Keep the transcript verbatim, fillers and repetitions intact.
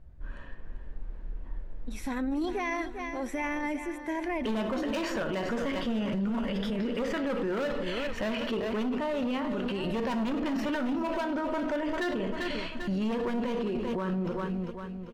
Y su amiga, o sea, eso está raro. La cosa, eso, la cosa es que no, es que eso es lo peor, ¿sabes? Que cuenta ella, porque yo también pensé lo mismo cuando contó la historia, y ella cuenta que cuando, cuando, cuando